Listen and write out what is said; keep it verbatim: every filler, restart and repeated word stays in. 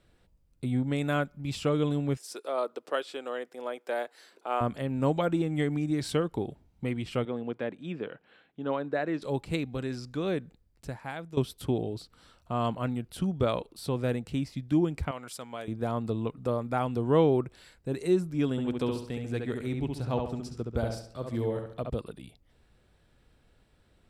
You may not be struggling with uh, depression or anything like that. Um, and nobody in your immediate circle may be struggling with that either. You know, and that is okay, but it's good to have those tools um, on your tool belt so that in case you do encounter somebody down the, the down the road that is dealing with, with those things, things that you're able to help them to the best of your ability.